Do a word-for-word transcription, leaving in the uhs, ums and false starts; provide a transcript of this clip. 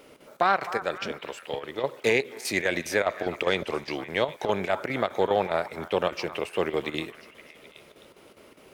parte dal centro storico e si realizzerà appunto entro giugno, con la prima corona intorno al centro storico di